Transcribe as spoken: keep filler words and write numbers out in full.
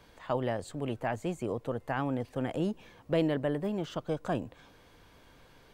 حول سبل تعزيز أطر التعاون الثنائي بين البلدين الشقيقين